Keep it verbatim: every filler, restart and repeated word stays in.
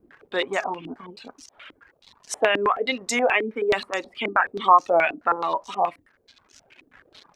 but yeah, oh my contrast. So I didn't do anything yesterday. I just came back from Harper at about half